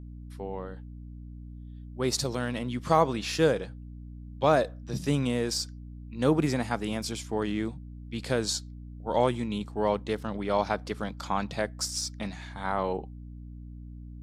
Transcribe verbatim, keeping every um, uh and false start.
for ways to learn, and you probably should. But the thing is, nobody's going to have the answers for you because we're all unique, we're all different, we all have different contexts and how